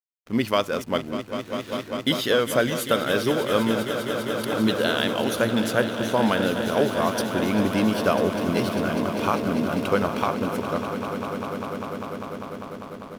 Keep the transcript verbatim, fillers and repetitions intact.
Für mich war es erstmal gut. Ich äh, verließ dann also ähm, mit äh, einem ausreichenden Zeitpuffer meine Grauratskollegen, mit denen ich da auch die Nächte in einem Apartment, in einem tollen Apartment verbracht habe.